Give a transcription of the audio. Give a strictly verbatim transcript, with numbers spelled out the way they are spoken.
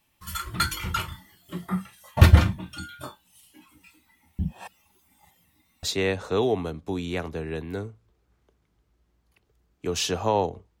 那些和我们不一样的人呢？有时候